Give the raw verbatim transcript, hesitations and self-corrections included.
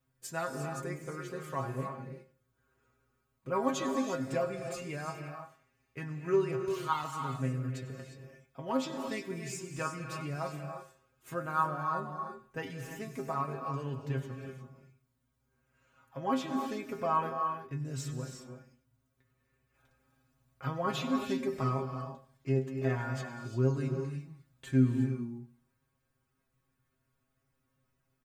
It's not Wednesday, Thursday, Friday. But I want you to think about W T F in really a positive manner today. I want you to think when you see W T F from now on, that you think about it a little differently. I want you to think about it in this way. I want you to think about it as willing to